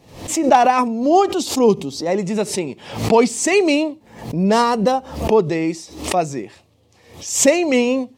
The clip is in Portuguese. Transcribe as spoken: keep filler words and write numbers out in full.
se dará muitos frutos. E aí ele diz assim, pois sem mim nada podeis fazer. Sem mim